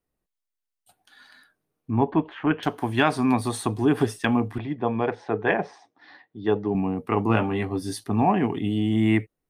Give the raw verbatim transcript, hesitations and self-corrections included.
Ну, тут швидше пов'язано з особливостями боліда "Мерседес", я думаю, проблеми його зі спиною. І